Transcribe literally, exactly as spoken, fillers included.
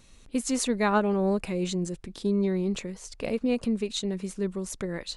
His disregard on all occasions of pecuniary interest gave me a conviction of his liberal spirit,